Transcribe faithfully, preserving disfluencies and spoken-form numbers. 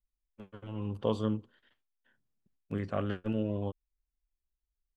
منتظم ويتعلموا